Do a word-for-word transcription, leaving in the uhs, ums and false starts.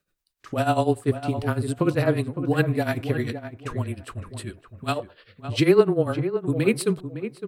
twelve, fifteen times, as opposed to having one guy carry it twenty to twenty-two. Well, Jaylen Warren, who made some